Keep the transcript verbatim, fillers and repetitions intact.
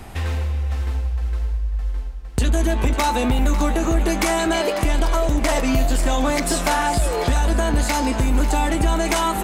ਜਦੋਂ ਜੱਫੀ ਪਾਵੇ ਮੈਨੂੰ ਗੁੱਟ ਗੁੱਟ ਕੇ ਮੈਂ ਵੀ ਕਹਿੰਦਾ oh baby you just going too fast ਪਿਆਰ ਦਾ ਨਿਸ਼ਾਨੀ ਤੈਨੂੰ ਚੜ ਜਾਵੇਗਾ